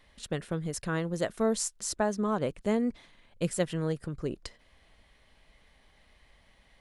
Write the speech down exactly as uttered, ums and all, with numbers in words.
Judgment from his kind was at first spasmodic, then exceptionally complete.